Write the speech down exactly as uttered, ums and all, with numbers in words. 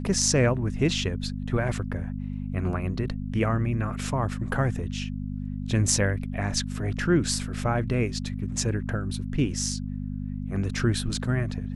sailed with his ships to Africa and landed the army not far from Carthage. Genseric asked for a truce for five days to consider terms of peace, and the truce was granted.